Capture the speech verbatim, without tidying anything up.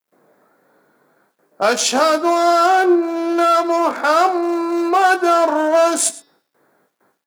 أشهد أن محمد رسول